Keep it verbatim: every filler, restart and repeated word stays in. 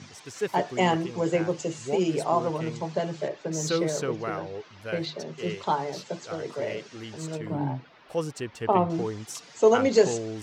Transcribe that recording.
specifically uh, and was able to see all the wonderful benefits and then so, share it so with well your patients, it, your clients. That's really uh, great. Leads I'm really to glad. Positive tipping um, points. So let me just